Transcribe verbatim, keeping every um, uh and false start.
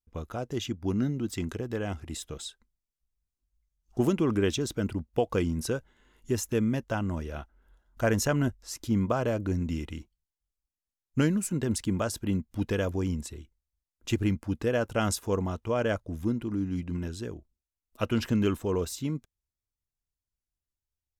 păcate și punându-ți încrederea în Hristos. Cuvântul grecesc pentru pocăință este metanoia, care înseamnă schimbarea gândirii. Noi nu suntem schimbați prin puterea voinței, ci prin puterea transformatoare a cuvântului lui Dumnezeu, atunci când îl folosim